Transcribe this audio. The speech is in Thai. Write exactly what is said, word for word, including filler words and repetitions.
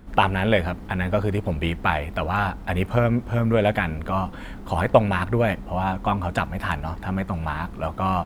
ตามนั้นเลยครับอันนั้นก็คือที่ผมบีบไปแต่ว่าอันนี้เพิ่มเพิ่มด้วยแล้วกันก็ขอให้ตรงมาร์กด้วยเพราะว่ากล้องเขาจับไม่ทันเนาะถ้าไม่ตรงมาร์กแล้วก็